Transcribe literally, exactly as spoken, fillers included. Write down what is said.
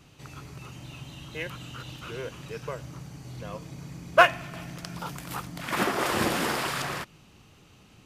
Here. Good. Good bird. No. Back!